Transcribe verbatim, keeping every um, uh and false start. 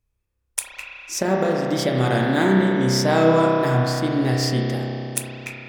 Saba zidisha mara nane ni sawa na hamsini na sita.